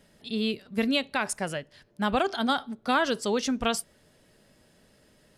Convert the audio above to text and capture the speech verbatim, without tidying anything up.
И, вернее, как сказать, наоборот, она кажется очень простой.